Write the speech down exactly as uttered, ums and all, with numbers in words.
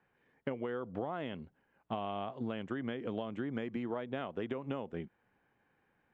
and where Brian uh, Landry may, Laundrie may be right now. They don't know. They